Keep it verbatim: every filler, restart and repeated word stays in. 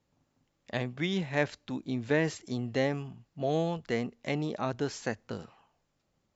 And we have to invest in them more than any other sector.